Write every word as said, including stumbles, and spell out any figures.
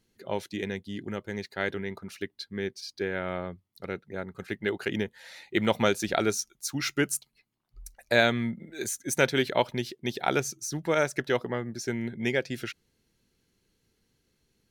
auf die Energieunabhängigkeit und den Konflikt mit der, oder ja, den Konflikt in der Ukraine eben nochmal sich alles zuspitzt. Ähm, es ist natürlich auch nicht, nicht alles super. Es gibt ja auch immer ein bisschen negative